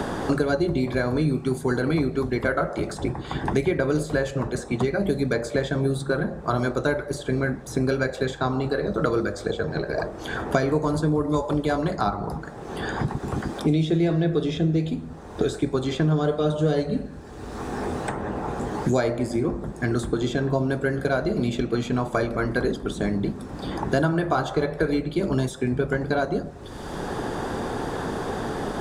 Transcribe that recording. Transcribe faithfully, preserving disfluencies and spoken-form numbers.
करवा दी D drive में YouTube folder में YouTube data dot T x T. देखिए डबल स्लैश नोटिस कीजिएगा क्योंकि बैक स्लैश हम यूज़ कर रहे हैं और हमें पता है स्ट्रिंग में सिंगल बैक स्लैश काम नहीं करेगा, तो डबल बैक स्लैश हमने लगाया। फाइल को कौन से मोड में ओपन किया हमने? आर मोड में। इनिशियली हमने पोजीशन देखी, तो इसकी पोजीशन हमारे पास जो आएगी वो आएगी जीरो एंड उस पोजीशन को हमने प्रिंट करा दिया। Initial position of file pointer is percent D. Then हमने पांच कैरेक्टर रीड किए, उन्हें स्क्रीन पे प्रिंट करा दिया।